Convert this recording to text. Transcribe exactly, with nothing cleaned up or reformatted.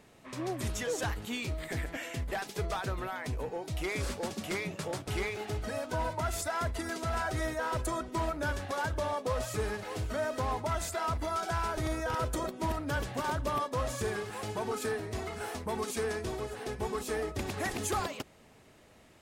D J Sharky, that's the bottom line. Oh, okay, okay, okay. Me bobo Sharky Maria, tout moun net pral boboche. Me bobo Sharky Maria, tout moun net pral boboche. Boboche, boboche, boboche. Enjoy.